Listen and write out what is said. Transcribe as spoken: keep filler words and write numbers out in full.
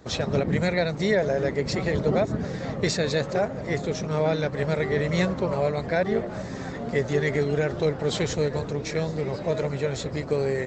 Negociando la primera garantía, la, la que exige el TOCAF, esa ya está. Esto es un aval, el primer requerimiento, un aval bancario que tiene que durar todo el proceso de construcción de unos cuatro millones y pico de